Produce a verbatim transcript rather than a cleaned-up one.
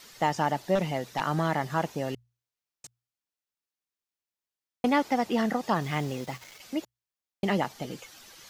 Tää saada pörheyttä Amaran hartioille. Ne näyttävät ihan rotan hänniltä. Mitä ajattelit?